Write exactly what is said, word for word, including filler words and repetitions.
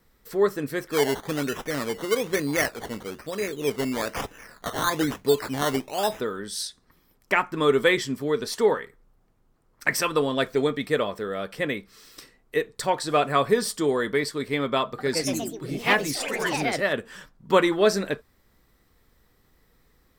fourth and fifth graders can understand. It's a little vignette, essentially, twenty-eight little vignettes of how these books and how the authors got the motivation for the story. Like some of the one, like the Wimpy Kid author, uh, Kenny, it talks about how his story basically came about because he, he had these stories in his head, but he wasn't a